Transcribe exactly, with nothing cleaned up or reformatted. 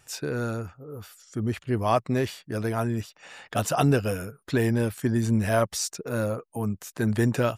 äh, für mich privat nicht. Ich hatte gar nicht ganz andere Pläne für diesen Herbst äh, und den Winter.